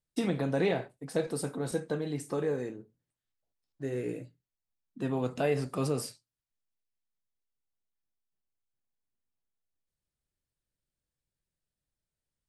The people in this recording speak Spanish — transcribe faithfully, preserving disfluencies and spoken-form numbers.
Sí, me encantaría, exacto, o sea, conocer también la historia del, de, de Bogotá y esas cosas.